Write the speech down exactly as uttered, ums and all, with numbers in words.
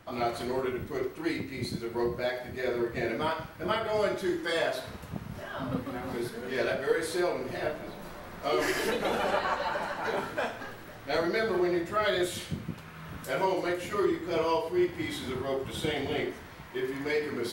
And that's in order to put three pieces of rope back together again. Am I, am I going too fast? No. Yeah, that very seldom happens. Um, now remember, when you try this at home, make sure you cut all three pieces of rope the same length. If you make a mistake,